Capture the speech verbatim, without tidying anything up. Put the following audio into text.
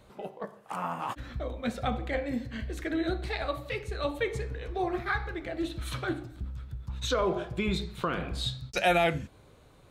Four. Ah, I won't mess it up again. It's gonna be okay. I'll fix it. I'll fix it. It won't happen again. So these friends, and I